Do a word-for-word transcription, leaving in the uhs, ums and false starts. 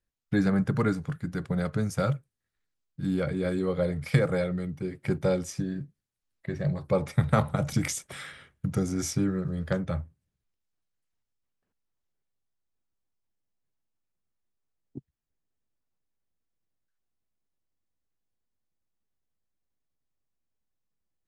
precisamente por eso, porque te pone a pensar y a, y a divagar en que realmente, qué tal si que seamos parte de una Matrix. Entonces sí, me, me encanta.